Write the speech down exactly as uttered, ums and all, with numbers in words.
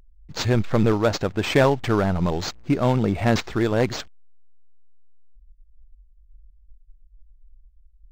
him from the rest of the shelter animals. He only has three legs.